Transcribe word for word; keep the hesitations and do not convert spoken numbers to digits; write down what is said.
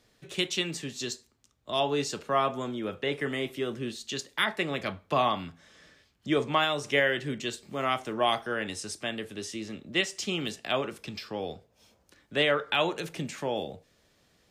Kitchens, who's just always a problem. You have Baker Mayfield, who's just acting like a bum. You have Myles Garrett, who just went off the rocker and is suspended for the season. This team is out of control. They are out of control.